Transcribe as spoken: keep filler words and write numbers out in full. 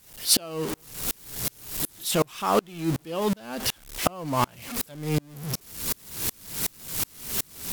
So, so how do you build that? Oh my, I mean,